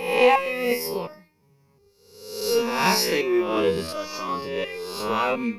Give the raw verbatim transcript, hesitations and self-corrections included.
Last thing we wanted to touch on today is how we